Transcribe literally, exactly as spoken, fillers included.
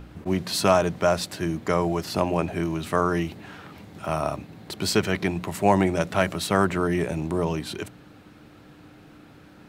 We decided best to go with someone who was very uh, specific in performing that type of surgery and really if